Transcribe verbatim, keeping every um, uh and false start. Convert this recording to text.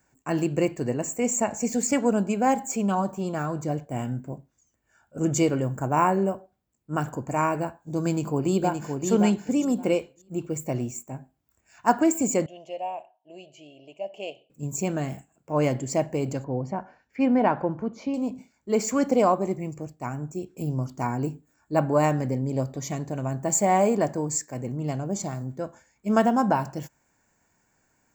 Al libretto della stessa si susseguono diversi noti in auge al tempo. Ruggero Leoncavallo, Marco Praga, Domenico Oliva, Domenico Oliva sono i primi tre di questa lista. A questi si aggiungerà Luigi Illica che, insieme poi a Giuseppe Giacosa, firmerà con Puccini le sue tre opere più importanti e immortali, la Bohème del milleottocentonovantasei, la Tosca del millenovecento e Madama Butterfly